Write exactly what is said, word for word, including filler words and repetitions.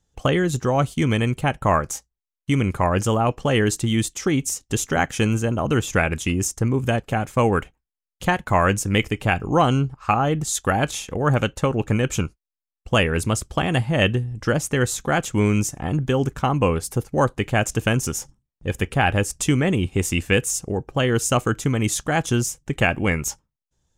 Players draw human and cat cards. Human cards allow players to use treats, distractions, and other strategies to move that cat forward. Cat cards make the cat run, hide, scratch, or have a total conniption. Players must plan ahead, dress their scratch wounds, and build combos to thwart the cat's defenses. If the cat has too many hissy fits, or players suffer too many scratches, the cat wins.